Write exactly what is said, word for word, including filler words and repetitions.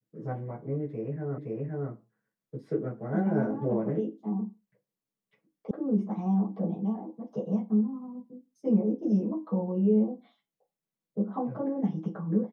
Dằn mặt như thế ha, thế ha, thực sự là quá Thì là đó, mình buồn có ấy. biết sao. Thì cứ sao, tụi này nó nó trẻ, nó suy nghĩ cái gì mắc cười ghê á. Kiểu không Trời. có đứa này thì còn đứa